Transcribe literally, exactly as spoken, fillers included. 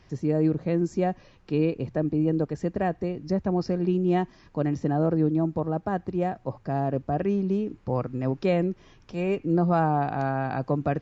necesidad de urgencia que están pidiendo que se trate. Ya estamos en línea con el senador de Unión por la Patria, Oscar Parrilli, por Neuquén, que nos va a, a compartir